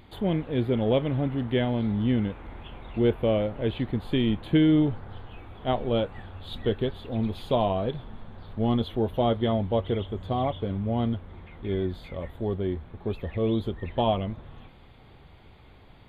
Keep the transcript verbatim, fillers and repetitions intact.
This one is an eleven hundred gallon unit with, uh, as you can see, two outlet spigots on the side. One is for a five gallon bucket at the top, and one is uh, for the, of course, the hose at the bottom.